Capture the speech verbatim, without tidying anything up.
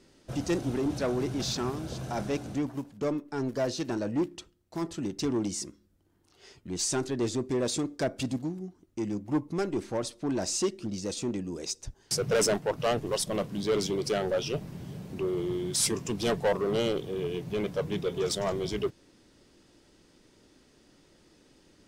Le capitaine Ibrahim Traoré échange avec deux groupes d'hommes engagés dans la lutte contre le terrorisme. Le centre des opérations Kapidgou et le groupement de forces pour la sécurisation de l'Ouest. C'est très important que lorsqu'on a plusieurs unités engagées, de surtout bien coordonner et bien établir des liaisons à mesure de